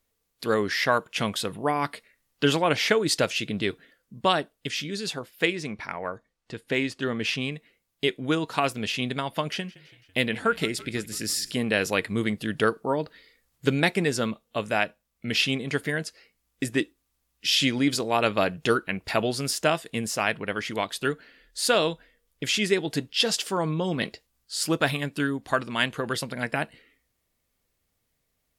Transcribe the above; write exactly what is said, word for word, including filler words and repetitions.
throw sharp chunks of rock. There's a lot of showy stuff she can do. But if she uses her phasing power to phase through a machine, it will cause the machine to malfunction. And in her case, because this is skinned as like moving through Dirt World, the mechanism of that machine interference is that she leaves a lot of uh, dirt and pebbles and stuff inside whatever she walks through. So if she's able to just for a moment slip a hand through part of the Mind Probe or something like that,